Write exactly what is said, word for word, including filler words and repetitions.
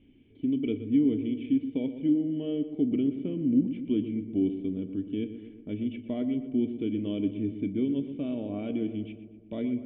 Aqui no Brasil a gente sofre uma cobrança múltipla de imposto, né? Porque a gente paga imposto ali na hora de receber o nosso salário, a gente paga imposto